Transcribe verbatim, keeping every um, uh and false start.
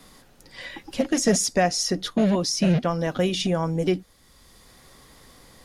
Quelques espèces se trouvent aussi dans les régions méditerranéennes.